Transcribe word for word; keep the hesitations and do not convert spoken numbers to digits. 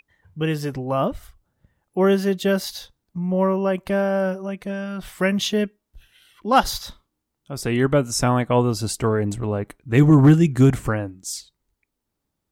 but is it love, or is it just more like a like a friendship, lust? I'll say you're about to sound like all those historians were like, they were really good friends.